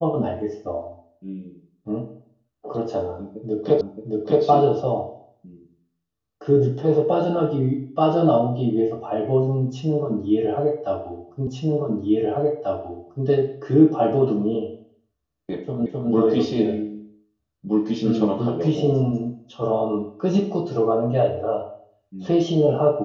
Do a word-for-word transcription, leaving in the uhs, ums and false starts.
어, 알겠어. 음, 응? 그렇잖아. 근데, 늪에, 늪에 그치. 빠져서 음, 그 늪에서 빠져나기, 위- 빠져나오기 위해서 발버둥 치는 건 이해를 하겠다고. 근 치는 건 이해를 하겠다고. 근데 그 발버둥이 이게 좀, 좀 더 이렇게, 물귀신, 음, 물귀신처럼 가려고. 물귀신처럼 끄집고 들어가는 게 아니라 음, 쇄신을 하고